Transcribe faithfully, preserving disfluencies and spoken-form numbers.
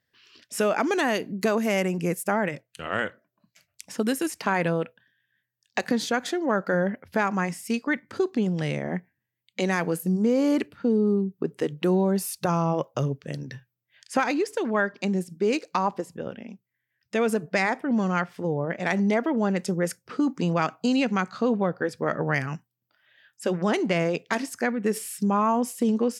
So I'm going to go ahead and get started. All right. So this is titled, A Construction Worker Found My Secret Pooping Lair and I Was Mid-Poo with the door stall opened. So I used to work in this big office building. There was a bathroom on our floor, and I never wanted to risk pooping while any of my coworkers were around. So one day, I discovered this small single